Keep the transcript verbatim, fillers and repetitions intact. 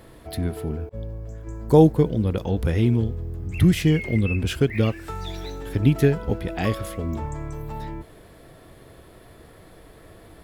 natuur voelen. Koken onder de open hemel, douchen onder een beschut dak, genieten op je eigen vlonder.